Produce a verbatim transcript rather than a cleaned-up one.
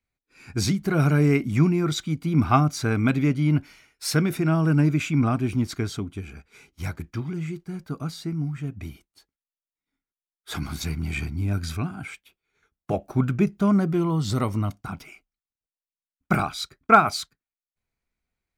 Zítra hraje juniorský tým H C Medvědín semifinále nejvyšší mládežnické soutěže. Jak důležité to asi může být? Samozřejmě, že nijak zvlášť, pokud by to nebylo zrovna tady. Prásk, prásk!